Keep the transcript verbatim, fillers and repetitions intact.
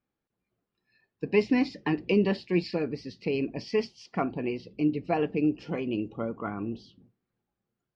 The Business and Industry Services team assists companies in developing training programs.